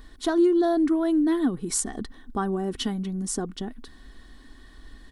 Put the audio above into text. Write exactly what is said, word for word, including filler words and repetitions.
"Shall you learn drawing now?" he said, by way of changing the subject.